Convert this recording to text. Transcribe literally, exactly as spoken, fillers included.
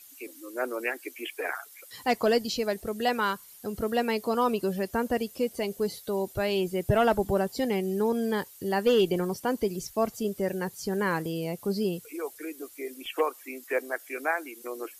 che non hanno neanche più speranza. Ecco, lei diceva il problema è un problema economico, c'è tanta ricchezza in questo paese, però la popolazione non la vede nonostante gli sforzi internazionali, è così? Io credo che gli sforzi internazionali,